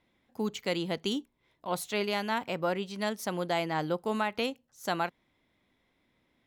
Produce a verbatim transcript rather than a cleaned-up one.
કૂચ કરી હતી. ઓસ્ટ્રેલિયાના એબોરિજિનલ સમુદાયના લોકો માટે સમર્થ